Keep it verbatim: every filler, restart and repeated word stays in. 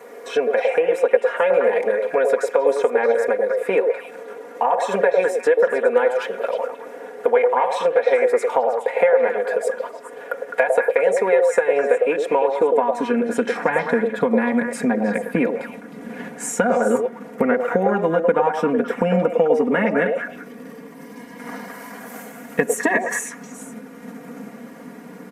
Oxygen behaves like a tiny magnet when it's exposed to a magnet's magnetic field. Oxygen behaves differently than nitrogen, though. The way oxygen behaves is called paramagnetism. That's a fancy way of saying that each molecule of oxygen is attracted to a magnet's magnetic field. So, when I pour the liquid oxygen between the poles of the magnet, it sticks.